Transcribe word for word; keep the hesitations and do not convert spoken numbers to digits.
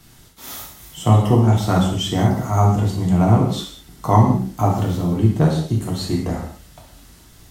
Sol trobar-se associat a altres minerals com: altres zeolites i calcita.